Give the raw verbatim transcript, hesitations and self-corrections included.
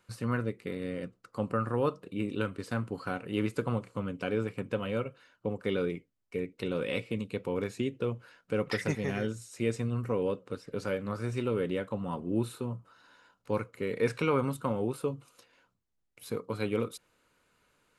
streamer de que compra un robot y lo empieza a empujar. Y he visto como que comentarios de gente mayor, como que lo di- que, que lo dejen y que pobrecito, pero pues al final sigue siendo un robot, pues, o sea, no sé si lo vería como abuso, porque es que lo vemos como abuso, se- o sea, yo lo,